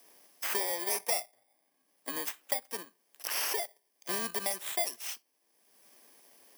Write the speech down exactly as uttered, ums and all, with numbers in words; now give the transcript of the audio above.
So I wake up, and there's fucking shit glued to my face.